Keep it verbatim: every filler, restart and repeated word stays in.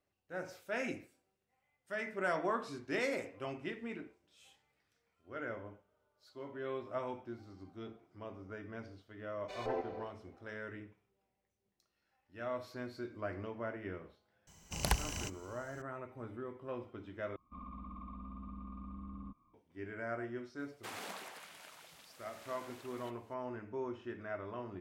That's faith. Faith without works is dead. Don't get me to... Whatever. Scorpios, I hope this is a good Mother's Day message for y'all. I hope it brought some clarity. Y'all sense it like nobody else. Something right around the corner. It's real close, but you gotta get it out of your system. Stop talking to it on the phone and bullshitting out of loneliness.